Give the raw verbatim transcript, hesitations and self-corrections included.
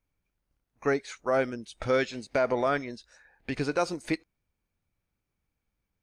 Greeks, Romans, Persians, Babylonians, because it doesn't fit